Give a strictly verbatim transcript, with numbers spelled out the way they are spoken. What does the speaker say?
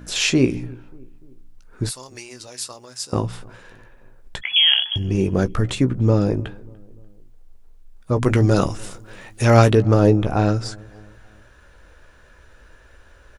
It's she who saw me as I saw myself. In me, my perturbed mind opened her mouth ere I did mind to ask.